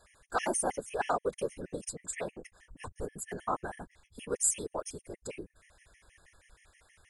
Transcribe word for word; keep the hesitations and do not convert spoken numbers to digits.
Guy said if Yael would give him meat and drink, weapons and armor, he would see what he could do.